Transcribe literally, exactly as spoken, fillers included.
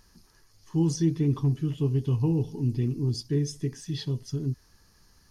Fuhr sie den Computer wieder hoch, um den U S B-Stick sicher zu entfernen.